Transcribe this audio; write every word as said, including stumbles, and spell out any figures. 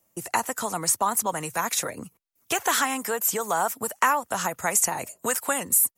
With ethical and responsible manufacturing. Get the high-end goods you'll love without the high price tag with Quince.